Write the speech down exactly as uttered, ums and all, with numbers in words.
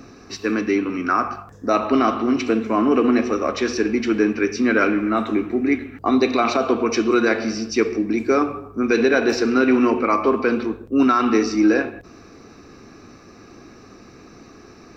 sisteme de iluminat, dar până atunci, pentru a nu rămâne fără acest serviciu de întreținere al iluminatului public, am declanșat o procedură de achiziție publică în vederea desemnării unui operator pentru un an de zile.